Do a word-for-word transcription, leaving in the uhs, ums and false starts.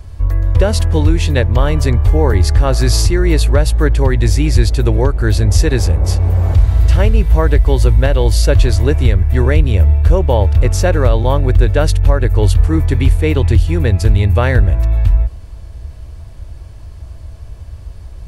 Dust pollution at mines and quarries causes serious respiratory diseases to the workers and citizens. Tiny particles of metals such as lithium, uranium, cobalt, et cetera along with the dust particles prove to be fatal to humans and the environment.